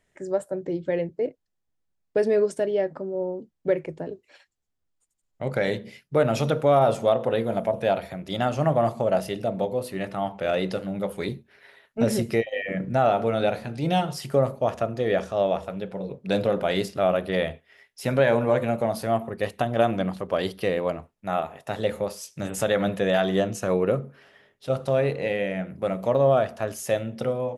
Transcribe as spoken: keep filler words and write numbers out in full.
que es bastante diferente, pues me gustaría como ver qué tal. Ok, bueno, yo te puedo ayudar por ahí con la parte de Argentina. Yo no conozco Brasil tampoco, si bien estamos pegaditos, nunca fui. Así Ujú. que nada, bueno, de Argentina sí conozco bastante, he viajado bastante por dentro del país. La verdad que siempre hay algún lugar que no conocemos porque es tan grande nuestro país que, bueno, nada, estás lejos necesariamente de alguien, seguro. Yo estoy, eh, bueno, Córdoba está al centro,